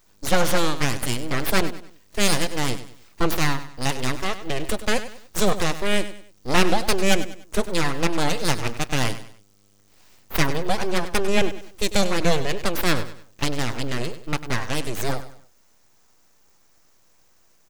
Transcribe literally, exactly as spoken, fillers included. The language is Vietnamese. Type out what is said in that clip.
do do gà chén đón xuân. Thế là hết ngày, hôm sau lại nhóm khác đến chúc Tết, rủ cà phê, làm bữa tân niên, chúc nhau năm mới làm ăn phát tài. Sau những bữa ăn nhau tân niên thì từ ngoài đường đến công sở, anh nào anh ấy mặc đỏ hay vì rượu.